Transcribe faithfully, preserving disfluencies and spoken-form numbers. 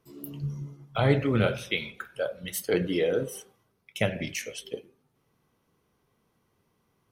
I do not think that Mister Diaz can be trusted.